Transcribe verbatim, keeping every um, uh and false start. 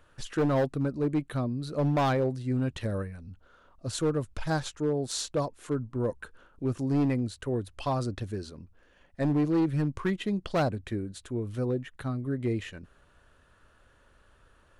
Strin ultimately becomes a mild Unitarian, a sort of pastoral Stopford Brooke with leanings towards positivism, and we leave him preaching platitudes to a village congregation.